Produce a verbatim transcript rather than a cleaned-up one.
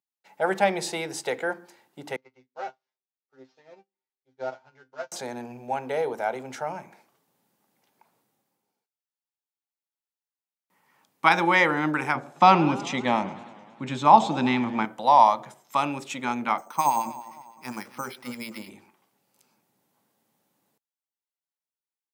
Every time you see the sticker, you take a deep breath. Pretty soon, you've got one hundred breaths in in one day without even trying. By the way, remember to have fun with Qigong, which is also the name of my blog, fun with qigong dot com, and my first D V D.